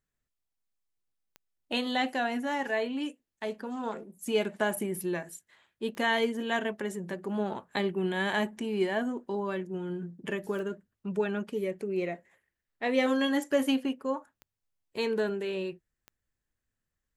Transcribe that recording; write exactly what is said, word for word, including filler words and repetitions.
En la cabeza de Riley hay como ciertas islas y cada isla representa como alguna actividad o o algún recuerdo bueno que ella tuviera. Había uno en específico en donde